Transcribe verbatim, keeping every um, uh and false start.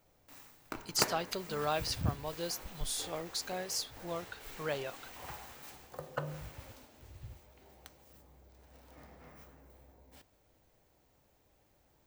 Its title derives from Modest Mussorgskai's work Rayok.